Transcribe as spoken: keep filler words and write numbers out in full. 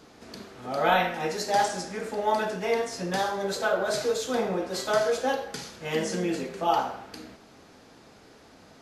All right, I just asked this beautiful woman to dance, and now I'm going to start West Coast Swing with the starter step and some music. Five.